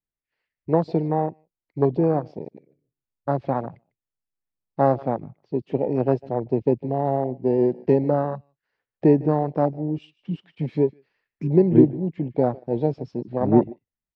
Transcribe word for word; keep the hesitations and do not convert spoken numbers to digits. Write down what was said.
Non seulement l'odeur, c'est infernal, infernal. C'est, tu, il reste dans tes vêtements, des- tes mains, tes dents, ta bouche, tout ce que tu fais. Même le Oui, goût, tu le perds. Déjà, ça, c'est vraiment. oui.